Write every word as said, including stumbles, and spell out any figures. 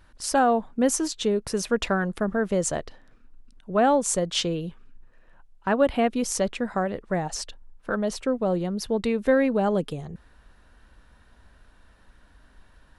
So Missus Jewkes's returned from her visit. "Well," said she, "I would have you set your heart at rest, for Mister Williams will do very well again."